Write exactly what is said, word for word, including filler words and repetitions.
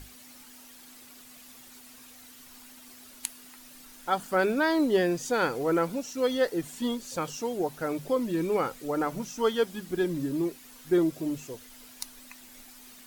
Afannan mmiɛnsa wɔ n'ahosuo yɛ efi saso wɔ kanko mmienu a wɔ n'ahosuo yɛ bibire mmienu benkum so.